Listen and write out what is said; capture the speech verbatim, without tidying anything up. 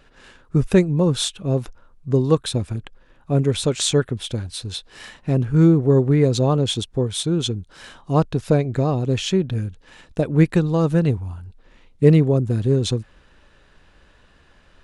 who think most of the looks of it under such circumstances, and who, were we as honest as poor Susan, ought to thank God, as she did, that we can love anyone, anyone that is of